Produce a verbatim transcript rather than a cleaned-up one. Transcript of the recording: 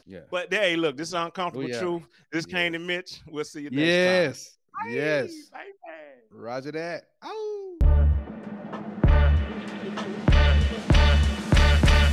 Yeah. But hey, look, this is Uncomfortable oh, yeah. Truth. This yes. came to Mitch. We'll see you next yes. time. Yes. Yes. Roger that. Oh.